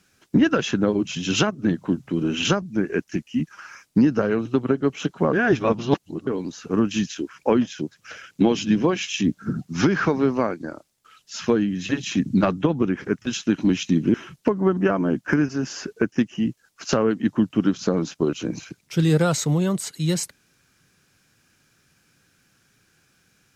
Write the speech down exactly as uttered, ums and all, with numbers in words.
Nie da się nauczyć żadnej kultury, żadnej etyki, nie dając dobrego przykładu. Ja wzorcując rodziców, ojców, możliwości wychowywania swoich dzieci na dobrych, etycznych myśliwych, pogłębiamy kryzys etyki w całym i kultury w całym społeczeństwie. Czyli reasumując, jest